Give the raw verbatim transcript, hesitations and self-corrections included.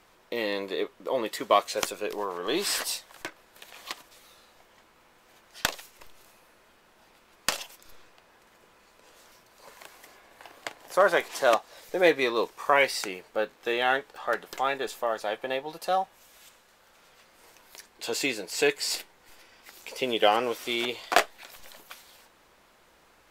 and it, only two box sets of it were released. As far as I can tell, they may be a little pricey, but they aren't hard to find as far as I've been able to tell. So season six continued on with the